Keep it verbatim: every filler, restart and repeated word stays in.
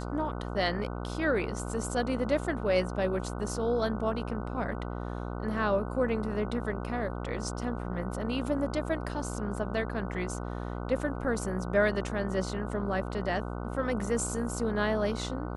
not, then, curious to study the different ways by which the soul and body can part, and how, according to their different characters, temperaments, and even the different customs of their countries, different persons bear the transition from life to death, from existence to annihilation?